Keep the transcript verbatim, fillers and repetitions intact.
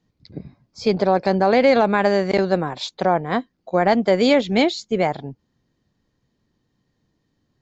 Si entre la Candelera i la Mare de Déu de març trona, quaranta dies més d'hivern.